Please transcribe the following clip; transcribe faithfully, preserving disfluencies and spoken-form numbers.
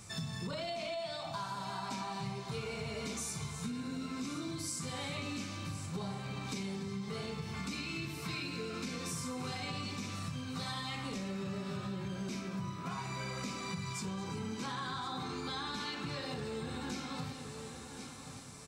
Well, I guess you say, what can make me feel this way? My girl, talking about my girl.